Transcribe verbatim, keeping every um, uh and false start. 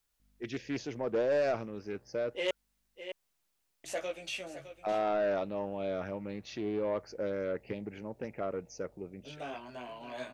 edifícios modernos, etcétera. É, é, século vinte e um. Ah, é, não, é, realmente Ox, é, Cambridge não tem cara de século vinte e um. Não, não, é.